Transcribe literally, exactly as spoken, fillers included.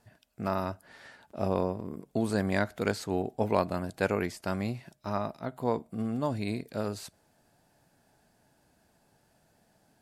na územiach, ktoré sú ovládané teroristami, a ako mnohí z